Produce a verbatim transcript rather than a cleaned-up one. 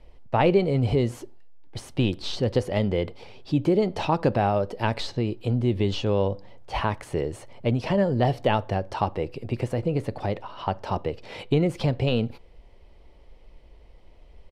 Biden, in his speech that just ended, he didn't talk about actually individual taxes, and he kind of left out that topic because I think it's a quite hot topic. In his campaign,